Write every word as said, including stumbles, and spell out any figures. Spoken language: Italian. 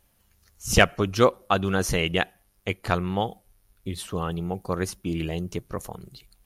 Si appoggiò ad una sedia e calmò il suo animo con respiri lenti e profondi.